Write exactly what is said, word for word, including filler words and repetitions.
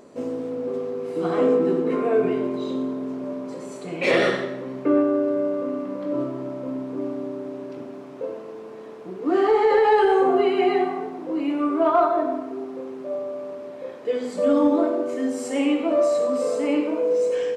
Find the courage to stay. Where will we run? There's no one to save us, who'll save us.